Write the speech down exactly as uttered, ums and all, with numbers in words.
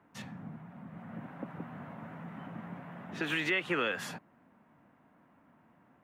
This is ridiculous.